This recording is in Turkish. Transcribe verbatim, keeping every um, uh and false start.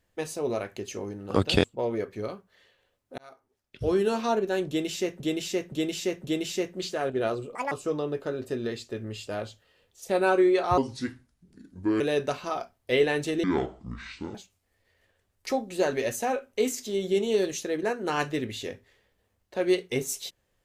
Mese olarak geçiyor oyunun adı. Okay. WoW yapıyor. Oyunu harbiden genişlet, genişlet, genişlet, genişletmişler biraz. Animasyonlarını kalitelileştirmişler. Senaryoyu azıcık böyle daha eğlenceli yapmışlar. Çok güzel bir eser. Eskiyi yeniye dönüştürebilen nadir bir şey. Tabii eski